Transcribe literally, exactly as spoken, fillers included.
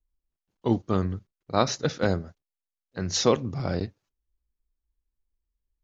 Open Last F M and sort by